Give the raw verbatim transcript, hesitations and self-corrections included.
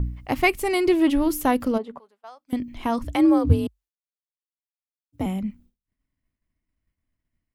affects an individual's psychological development, health, and well-being. Ben.